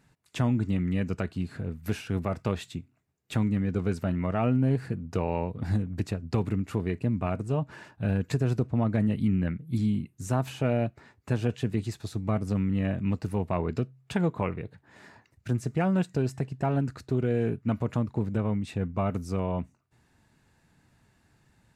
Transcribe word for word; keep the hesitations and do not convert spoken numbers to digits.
ciągnie mnie do takich wyższych wartości. Ciągnie mnie do wyzwań moralnych, do bycia dobrym człowiekiem bardzo, czy też do pomagania innym. I zawsze te rzeczy w jakiś sposób bardzo mnie motywowały do czegokolwiek. Pryncypialność to jest taki talent, który na początku wydawał mi się bardzo